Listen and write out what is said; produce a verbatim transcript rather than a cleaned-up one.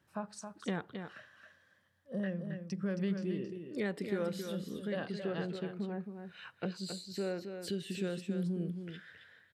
Fuck sucks. Ja, ja. Øhm, det kunne jeg det virkelig... virkelig ja, det gjorde ja, også, også rigtig stort indtryk på mig. Og så, så, så, så synes jeg også, at hun... hun